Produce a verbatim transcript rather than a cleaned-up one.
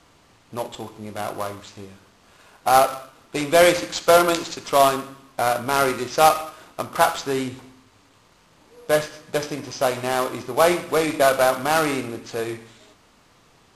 Not talking about waves here. Uh, been various experiments to try and uh, marry this up, and perhaps the best best thing to say now is the way, way you go about marrying the two